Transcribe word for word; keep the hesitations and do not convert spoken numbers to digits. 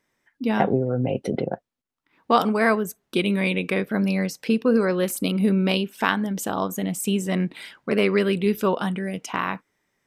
yeah. that we were made to do it. Well, and where I was getting ready to go from there is people who are listening who may find themselves in a season where they really do feel under attack.